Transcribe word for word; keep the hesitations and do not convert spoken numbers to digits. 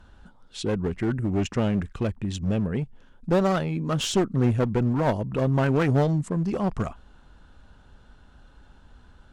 said Richard, who was trying to collect his memory. "Then I must certainly have been robbed on my way home from the opera."